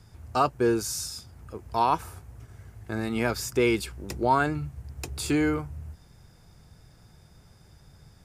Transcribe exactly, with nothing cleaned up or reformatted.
Up is off, and then you have stage one, two,